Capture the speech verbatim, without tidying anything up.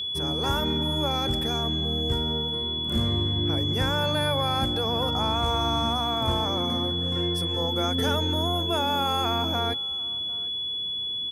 Salam buat kamu, hanya lewat doa. Semoga kamu bahagia.